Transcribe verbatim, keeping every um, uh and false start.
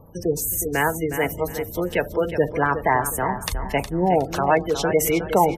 Effectivement, des infrastructures qui n'ont pas de plantation. Fait que nous, on travaille déjà à essayer de comprendre